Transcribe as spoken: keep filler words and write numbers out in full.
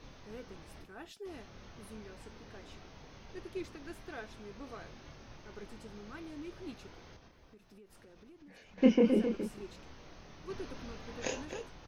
Это не страшное? Изумлялся Пикачу. Да какие ж тогда страшные бывают? Обратите внимание на их личико. Мертвецкая бледность, запах свечки. Вот эту кнопку только нажать,